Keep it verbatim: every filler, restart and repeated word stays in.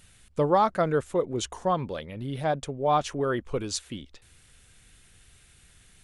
The rock underfoot was crumbling, and he had to watch where he put his feet.